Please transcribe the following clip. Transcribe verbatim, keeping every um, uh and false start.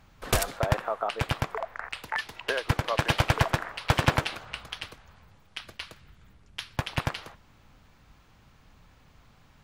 Down side, how copy? Yeah, good copy.